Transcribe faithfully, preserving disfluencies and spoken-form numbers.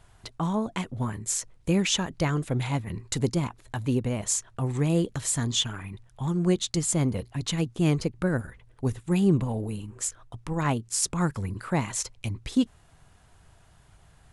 All at once, there shot down from heaven to the depth of the abyss a ray of sunshine, on which descended a gigantic bird with rainbow wings, a bright, sparkling crest, and peak